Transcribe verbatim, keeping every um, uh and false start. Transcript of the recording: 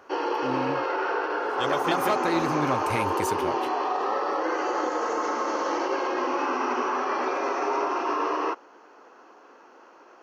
Mm. Ja, men jag fattar ju liksom hur de tänker såklart.